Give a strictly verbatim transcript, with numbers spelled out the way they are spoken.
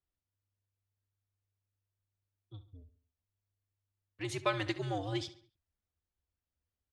Ujú. Principalmente, como vos dijiste